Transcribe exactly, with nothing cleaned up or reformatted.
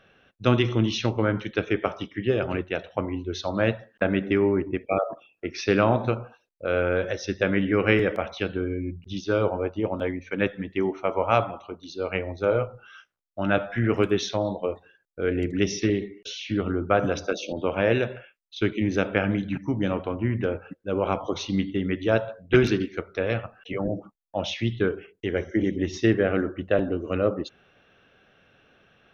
dans des conditions quand même tout à fait particulières. On était à trois mille deux cents mètres, la météo n'était pas excellente. Euh, elle s'est améliorée à partir de dix heures, on va dire. On a eu une fenêtre météo favorable entre dix heures et onze heures. On a pu redescendre euh, les blessés sur le bas de la station d'Orel, ce qui nous a permis du coup, bien entendu, de, d'avoir à proximité immédiate deux hélicoptères qui ont ensuite évacué les blessés vers l'hôpital de Grenoble.